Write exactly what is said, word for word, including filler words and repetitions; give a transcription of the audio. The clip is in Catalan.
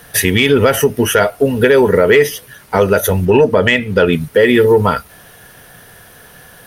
La Guerra Civil va suposar un greu revés al desenvolupament de l'Imperi Romà.